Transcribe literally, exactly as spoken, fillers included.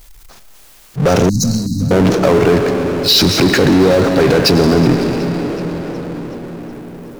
Barriz, bent aurrek, sufrikariak pairatzen omen ditu.